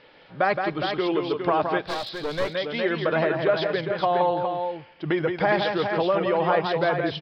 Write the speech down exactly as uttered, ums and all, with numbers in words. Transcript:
back, back to the school of the prophets the next year, but I had just been called to be the pastor of Colonial Heights Baptist